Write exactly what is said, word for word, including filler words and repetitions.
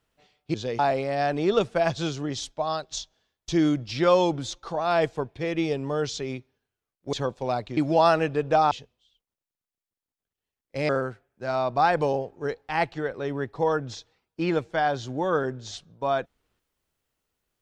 And Eliphaz's response to Job's cry for pity and mercy was hurtful accusation. He wanted to die. And the Bible accurately records Eliphaz's words, but